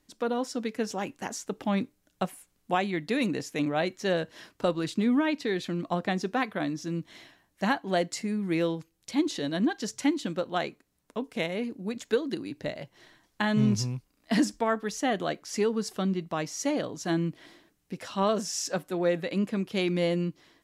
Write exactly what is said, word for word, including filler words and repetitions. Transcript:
but also because, like, that's the point of why you're doing this thing, right? To publish new writers from all kinds of backgrounds. And that led to real tension. And not just tension, but like, okay, which bill do we pay? And mm-hmm. as Barbara said, like, SEAL was funded by sales. And because of the way the income came in,